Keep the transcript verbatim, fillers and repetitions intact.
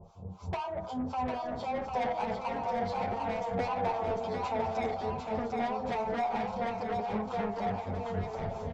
Some information for expectation is provided to trusted people to know the real information.